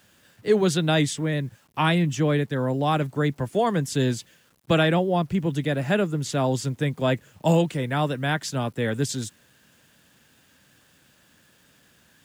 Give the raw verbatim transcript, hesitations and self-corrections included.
It was a nice win. I enjoyed it. There were a lot of great performances, but I don't want people to get ahead of themselves and think like, oh, okay, now that Mac's not there, this is